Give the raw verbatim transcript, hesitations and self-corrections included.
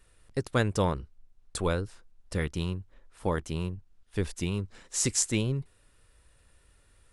It went on. twelve, thirteen, fourteen, fifteen, sixteen.